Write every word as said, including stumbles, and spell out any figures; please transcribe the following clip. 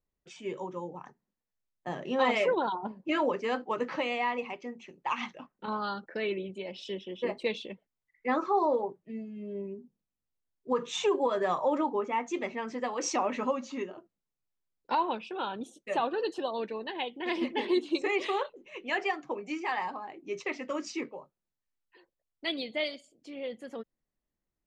去欧洲玩，呃，因为、哦、是吗？因为我觉得我的科研压力还真挺大的啊，可以理解，是是是，确实。然后，嗯，我去过的欧洲国家基本上是在我小时候去的。哦，是吗？你小时候就去了欧洲，那还那还那还挺。所以说，你要这样统计下来的话，也确实都去过。那你在就是自从